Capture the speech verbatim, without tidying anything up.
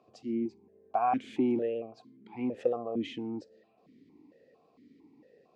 bad feelings, painful emotions.